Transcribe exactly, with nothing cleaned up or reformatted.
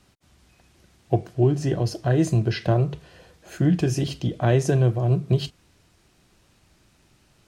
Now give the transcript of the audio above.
Obwohl sie aus Eisen bestand, fühlte sich die eiserne Wand nicht